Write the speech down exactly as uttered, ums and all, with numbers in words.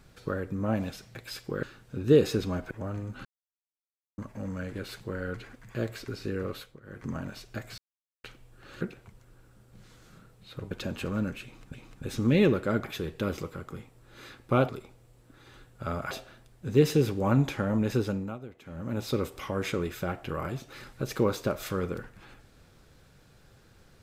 squared minus x squared. This is my one omega squared x zero squared minus x squared. So potential energy. This may look ugly. Actually, it does look ugly. But uh, this is one term, this is another term, and it's sort of partially factorized. Let's go a step further.